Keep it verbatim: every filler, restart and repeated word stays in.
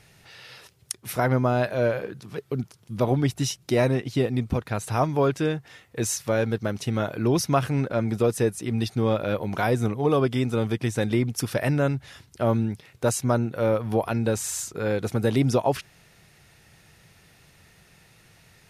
Fragen wir mal, äh, und warum ich dich gerne hier in den Podcast haben wollte, ist, weil mit meinem Thema Losmachen ähm, soll es ja jetzt eben nicht nur äh, um Reisen und Urlaube gehen, sondern wirklich sein Leben zu verändern, ähm, dass man äh, woanders, äh, dass man sein Leben so auf